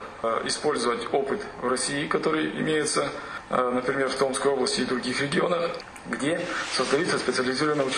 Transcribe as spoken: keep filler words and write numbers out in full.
использовать опыт в России, который имеется, например, в Томской области и других регионах, где создаются специализированные учреждения.